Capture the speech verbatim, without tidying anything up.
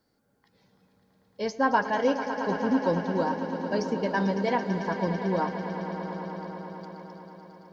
Ez da bakarrik kopuru kontua, baizik eta menderakuntza kontua.